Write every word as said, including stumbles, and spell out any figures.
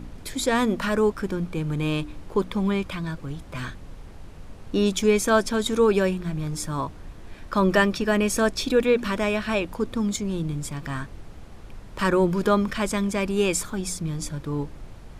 투자한 바로 그 돈 때문에 고통을 당하고 있다. 이 주에서 저주로 여행하면서 건강기관에서 치료를 받아야 할 고통 중에 있는 자가 바로 무덤 가장자리에 서 있으면서도